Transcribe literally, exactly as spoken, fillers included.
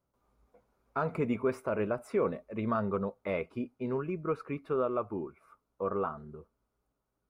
Anche di questa relazione rimangono echi in un libro scritto dalla Woolf, "Orlando".